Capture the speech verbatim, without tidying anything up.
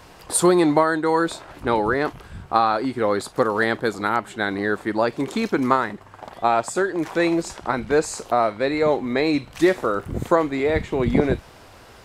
Swinging barn doors, no ramp. Uh, you could always put a ramp as an option on here if you'd like. And keep in mind, uh, certain things on this uh, video may differ from the actual unit